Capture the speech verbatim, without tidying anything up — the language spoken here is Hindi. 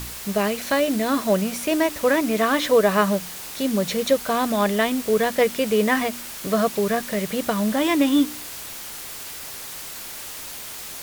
वाई-फाई न होने से मैं थोड़ा निराश हो रहा हूँ कि मुझे जो काम ऑनलाइन पूरा करके देना है वह पूरा कर भी पाऊंगा या नहीं।